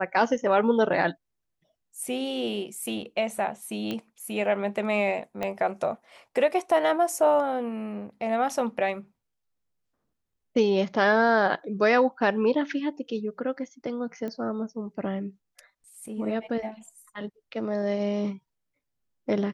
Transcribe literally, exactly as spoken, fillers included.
la casa y se va al mundo real. Sí, sí, esa, sí, sí, realmente me, me encantó. Creo que está en Amazon, en Amazon Prime. Sí, está, voy a buscar, mira, fíjate que yo creo que sí tengo acceso a Amazon Prime. Sí, Voy a pedir deberías. a alguien que me dé el